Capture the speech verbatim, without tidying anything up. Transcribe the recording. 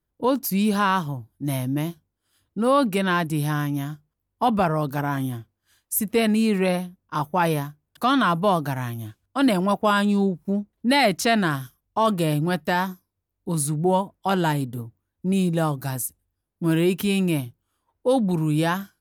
Otu ihe ahụ na-eme n'oge na-adịghị anya. Ọ bara ọgaranya site n'ire akwa ya. Ka ọ na-aba ọgaranya, ọ na-enwekwa anya ukwu, na-eche na ọ ga-enweta ozugbo ọlaedo niile ọgazi nwere ike inye. O gburu ya